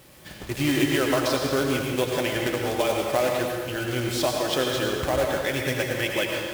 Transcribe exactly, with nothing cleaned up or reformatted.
If, you, if you're a Mark Zuckerberg, you've built kind of your minimal viable product, your, your new software service, your product, or anything that can make like